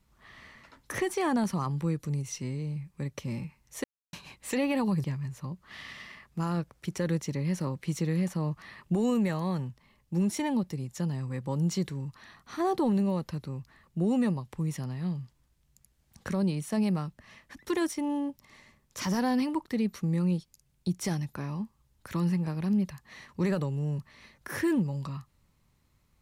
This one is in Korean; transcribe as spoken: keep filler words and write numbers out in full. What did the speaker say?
크지 않아서 안 보일 뿐이지 왜 이렇게 쓰레기, 쓰레기라고 얘기하면서 막 빗자루질을 해서 비질을 해서 모으면 뭉치는 것들이 있잖아요. 왜 먼지도 하나도 없는 것 같아도 모으면 막 보이잖아요. 그런 일상에 막 흩뿌려진 자잘한 행복들이 분명히 있지 않을까요? 그런 생각을 합니다. 우리가 너무 큰 뭔가